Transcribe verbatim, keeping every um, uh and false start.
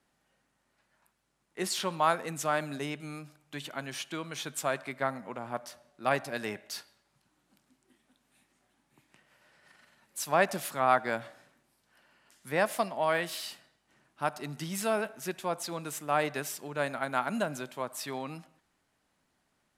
ist schon mal in seinem Leben durch eine stürmische Zeit gegangen oder hat Leid erlebt? Zweite Frage. Wer von euch hat in dieser Situation des Leides oder in einer anderen Situation